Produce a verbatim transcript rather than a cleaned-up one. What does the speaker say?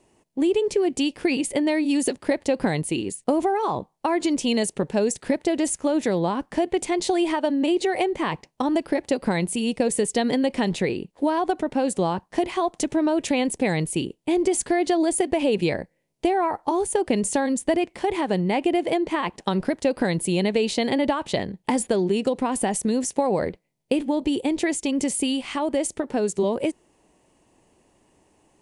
leading to a decrease in their use of cryptocurrencies. Overall, Argentina's proposed crypto disclosure law could potentially have a major impact on the cryptocurrency ecosystem in the country. While the proposed law could help to promote transparency and discourage illicit behavior, there are also concerns that it could have a negative impact on cryptocurrency innovation and adoption. As the legal process moves forward, it will be interesting to see how this proposed law is